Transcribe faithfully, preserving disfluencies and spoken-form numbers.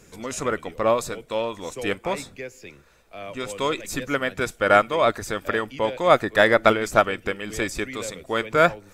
muy sobrecomprados en todos los tiempos. Yo estoy simplemente esperando a que se enfríe un poco, a que caiga tal vez a veinte mil seiscientos cincuenta